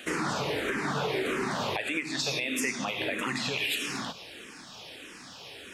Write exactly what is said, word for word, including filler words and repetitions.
I think it's just a namesake mic. I can't hear it.